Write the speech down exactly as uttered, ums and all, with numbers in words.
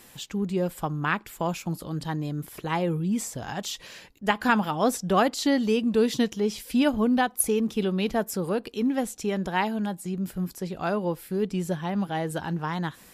Studie vom Marktforschungsunternehmen Fly Research. Da kam raus, Deutsche legen durchschnittlich vierhundertzehn Kilometer zurück, investieren dreihundertsiebenundfünfzig Euro für diese Heimreise an Weihnachten.